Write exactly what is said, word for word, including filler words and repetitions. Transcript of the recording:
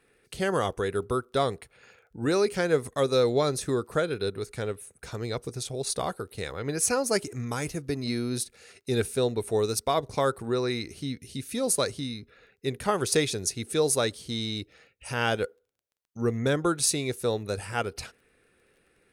camera operator, Burt Dunk, really kind of are the ones who are credited with kind of coming up with this whole stalker cam. I mean, it sounds like it might have been used in a film before this. Bob Clark really, he he feels like he, in conversations, he feels like he had remembered seeing a film that had a t-